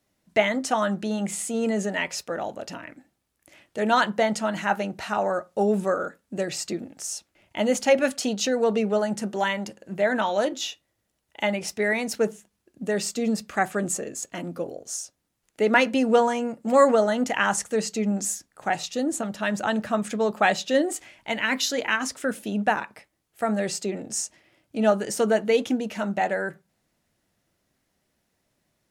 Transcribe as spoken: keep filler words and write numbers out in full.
bent on being seen as an expert all the time. They're not bent on having power over their students. And this type of teacher will be willing to blend their knowledge and experience with their students' preferences and goals. They might be willing, more willing to ask their students questions, sometimes uncomfortable questions, and actually ask for feedback from their students, you know, so that they can become better